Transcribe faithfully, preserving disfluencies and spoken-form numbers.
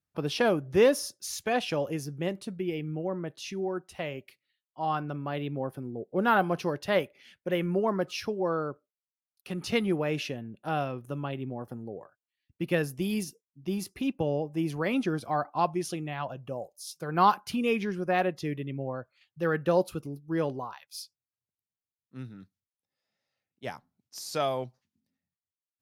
of the show, this special is meant to be a more mature take on the Mighty Morphin lore. Well, not a mature take, but a more mature continuation of the Mighty Morphin lore. Because these these people, these Rangers, are obviously now adults. They're not teenagers with attitude anymore. They're adults with real lives. Mm-hmm. Yeah. So